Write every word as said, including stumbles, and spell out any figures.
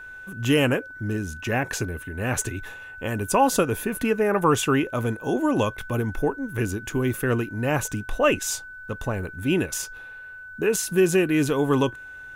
Janet, Miz Jackson if you're nasty, and it's also the fiftieth anniversary of an overlooked but important visit to a fairly nasty place, the planet Venus. This visit is overlooked